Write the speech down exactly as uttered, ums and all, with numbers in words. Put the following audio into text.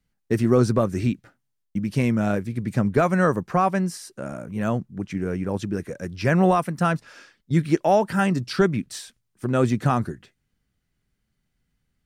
if you rose above the heap. You became, uh, if you could become governor of a province, uh, you know, which you'd, uh, you'd also be like a, a general oftentimes. You could get all kinds of tributes from those you conquered.